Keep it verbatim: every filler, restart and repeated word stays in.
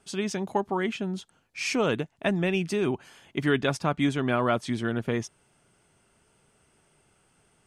universities and corporations should, and many do. If you're a desktop user, Mailroute's user interface